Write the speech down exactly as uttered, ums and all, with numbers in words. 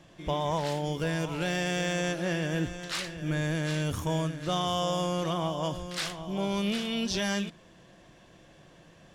باغ رل میں خدا را منجل